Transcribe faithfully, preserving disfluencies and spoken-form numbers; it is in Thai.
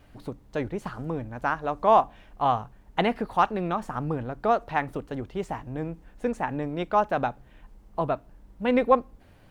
สุดจะอยู่ที่ สามหมื่น นะจ๊ะแล้วก็อันนี้คือคอร์สหนึ่งเนาะ สามหมื่น แล้วก็แพงสุดจะอยู่ที่แสนนึงซึ่งแสนนึงนี่ก็จะแบบเอาแบบไม่นึกว่า